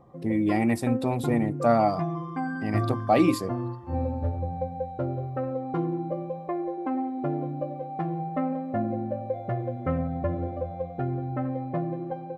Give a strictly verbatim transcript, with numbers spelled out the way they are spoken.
que vivían en ese entonces en, esta, en estos países.